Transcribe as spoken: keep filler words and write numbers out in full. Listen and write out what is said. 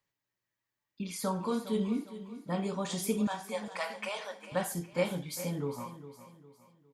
Ils sont contenus dans les roches sédimentaires calcaires des basses terres du Saint-Laurent.